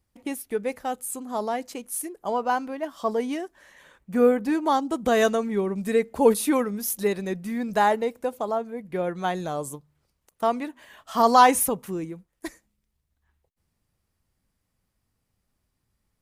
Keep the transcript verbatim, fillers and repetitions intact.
Herkes göbek atsın, halay çeksin ama ben böyle halayı gördüğüm anda dayanamıyorum. Direkt koşuyorum üstlerine. Düğün, dernekte falan böyle görmen lazım. Tam bir halay sapığıyım.